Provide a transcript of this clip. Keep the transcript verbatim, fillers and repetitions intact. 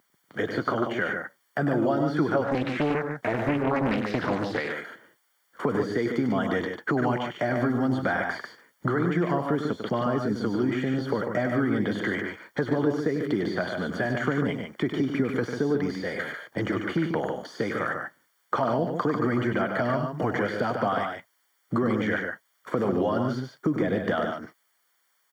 It's a culture, and the ones who help make sure everyone makes it home safe. For the safety-minded who watch everyone's backs, Grainger offers supplies and solutions for every industry, as well as safety assessments and training to keep your facility safe and your people safer. Call, click Grainger dot com, or just stop by. Grainger, for the ones who get it done.